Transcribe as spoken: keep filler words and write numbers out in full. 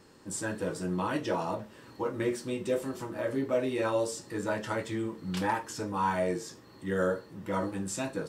incentives. And my job, what makes me different from everybody else, is I try to maximize your government incentives.